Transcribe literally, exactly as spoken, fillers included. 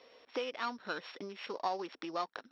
Stay at Elmhurst and you shall always be welcome.